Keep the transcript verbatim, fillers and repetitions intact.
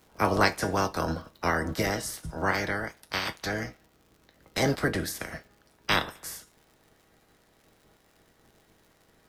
I would like to welcome our guest writer, actor, and producer, Alex.